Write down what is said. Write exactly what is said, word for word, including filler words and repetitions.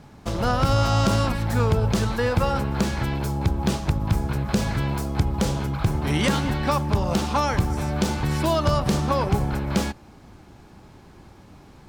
Love could deliver. A young couple, hearts full of hope.